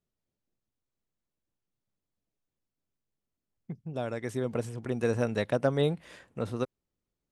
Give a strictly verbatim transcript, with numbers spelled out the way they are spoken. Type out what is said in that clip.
La verdad que sí me parece súper interesante. Acá también nosotros